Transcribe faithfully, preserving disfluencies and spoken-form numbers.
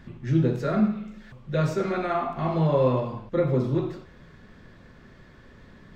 județean. De asemenea, am prevăzut